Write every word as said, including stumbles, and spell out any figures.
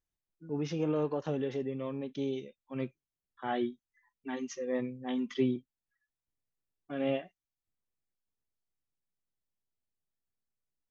অভিষেকের লগে কথা হইলো সেদিন, ওর নাকি অনেক high, nine seven nine three, মানে